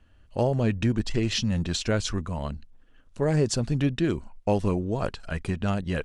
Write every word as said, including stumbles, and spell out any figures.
All my dubitation and distress were gone, for I had something to do, although what I could not yet